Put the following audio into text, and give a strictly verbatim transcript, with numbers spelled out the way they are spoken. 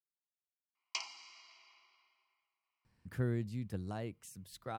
Encourage you to like, subscribe.